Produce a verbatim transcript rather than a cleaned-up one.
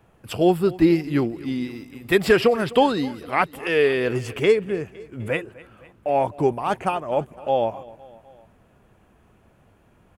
truffet det jo i, i den situation, han stod i, ret øh, risikable valg, og gå meget klart op og